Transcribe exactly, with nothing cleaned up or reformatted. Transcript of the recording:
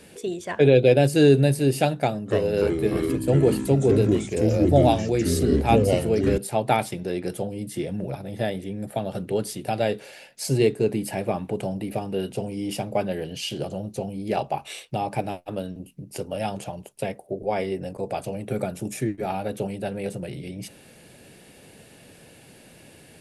提一下。对对对，但是那是香港的中国中国的那个凤凰卫视，它制作一个超大型的一个综艺节目啦。那现在已经放了很多期，他在世界各地采访不同地方的中医相关的人士啊，中中医药吧，然后看他们怎么样闯在国外能够把中医推广出去啊，在中医在那边有什么影响。